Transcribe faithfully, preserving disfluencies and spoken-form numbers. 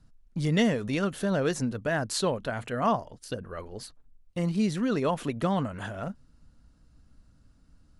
"You know, the old fellow isn't a bad sort after all," said Ruggles, "and he's really awfully gone on her."